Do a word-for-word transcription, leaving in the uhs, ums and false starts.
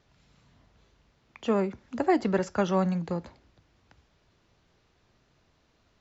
джой давай я тебе расскажу анекдот